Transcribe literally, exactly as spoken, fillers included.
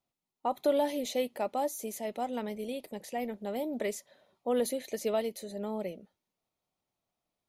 Abdullahi Sheikh Abbasi sai parlamendi liikmeks läinud novembris, olles ühtlasi valitsuse noorim.